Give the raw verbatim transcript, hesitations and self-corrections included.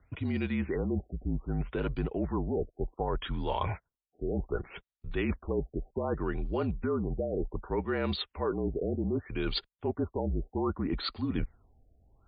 communities and institutions that have been overlooked for far too long. For instance, they've pledged a staggering one billion dollars to programs, partners, and initiatives focused on historically excluded